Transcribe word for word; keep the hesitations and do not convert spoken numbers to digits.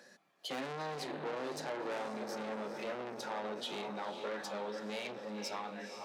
Canada's Roy Tyrrell Museum of Paleontology in Alberta was named in his honour.